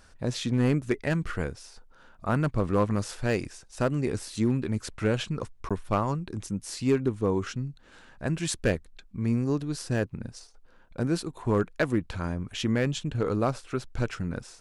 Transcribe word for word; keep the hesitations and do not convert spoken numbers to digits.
As she named the Empress, Anna Pavlovna's face suddenly assumed an expression of profound and sincere devotion and respect mingled with sadness, and this occurred every time she mentioned her illustrious patroness,